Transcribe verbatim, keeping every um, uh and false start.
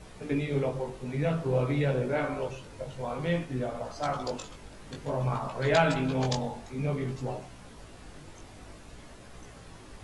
he tenido la oportunidad todavía de verlos personalmente y de abrazarlos de forma real y no, y no virtual.